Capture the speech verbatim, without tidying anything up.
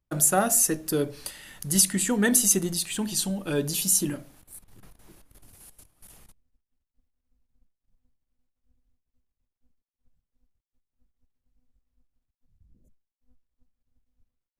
comme ça cette euh, discussion, même si c'est des discussions qui sont euh, difficiles.